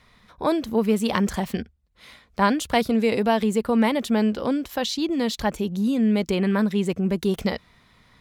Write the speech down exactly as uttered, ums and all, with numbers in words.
und wo wir sie antreffen. Dann sprechen wir über Risikomanagement und verschiedene Strategien, mit denen man Risiken begegnet.